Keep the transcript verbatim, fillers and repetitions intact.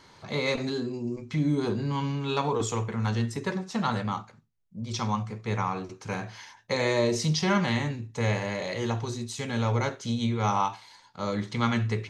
E, più, non lavoro solo per un'agenzia internazionale, ma diciamo anche per altre. Eh, sinceramente, eh, la posizione lavorativa, eh, ultimamente